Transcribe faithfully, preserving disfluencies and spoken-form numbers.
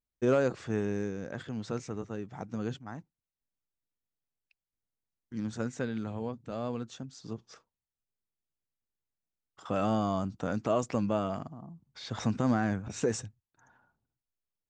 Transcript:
ايه رأيك في اخر مسلسل ده؟ طيب حد ما جاش معاك؟ المسلسل اللي هو بتاع آه ولاد شمس بالظبط. خ... اه انت انت اصلا بقى شخصنتها معايا اساسا.